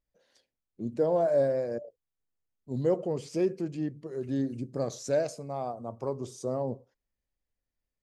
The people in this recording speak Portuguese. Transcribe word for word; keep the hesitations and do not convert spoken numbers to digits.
Então, é, o meu conceito de, de, de processo na, na produção